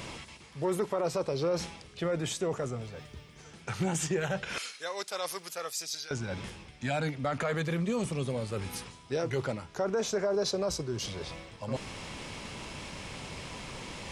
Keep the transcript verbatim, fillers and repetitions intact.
Bozluk parası atacağız. Kime düştü o kazanacak. Nasıl ya? Ya o tarafı bu tarafı seçeceğiz yani. Yani ben kaybederim diyor musun o zaman Zabit? Ya Gökhan'a. Kardeşle kardeşle nasıl dövüşeceğiz? Ama